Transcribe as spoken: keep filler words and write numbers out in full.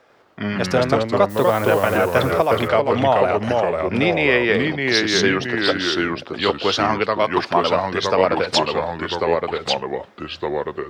Mm, ja sitten on kattokaa niitä pelejä, että tässä nyt Halakin kaupun maaleja. Niin, niin, ei, ei, mutta siis se just, että joukkueeseen hankitaan kakkosmaalevahtista varten, että sitä varten, että sitä varten,